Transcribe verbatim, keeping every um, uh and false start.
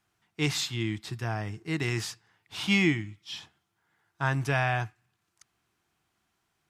issue today. It is huge. And uh,